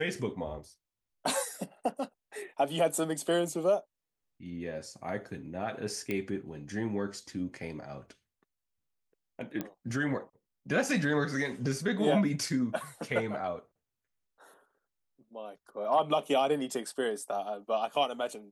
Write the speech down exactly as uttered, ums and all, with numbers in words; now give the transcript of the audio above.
Facebook moms. Have you had some experience with that? Yes, I could not escape it when DreamWorks two came out. DreamWorks. Did I say DreamWorks again? Despicable Yeah. Me two came out. My God. I'm lucky I didn't need to experience that, uh, but I can't imagine